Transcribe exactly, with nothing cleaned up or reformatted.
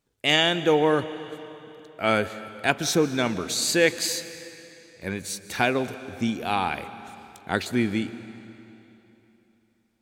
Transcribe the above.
and or uh, episode number six, and it's titled The Eye. Actually, the